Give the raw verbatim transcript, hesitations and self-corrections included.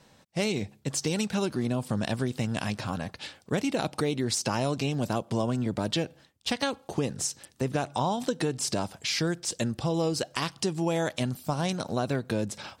Hey, it's Danny Pellegrino from Everything Iconic. Ready to upgrade your style game without blowing your budget? Check out Quince. They've got all the good stuff, shirts and polos, activewear, and fine leather goods,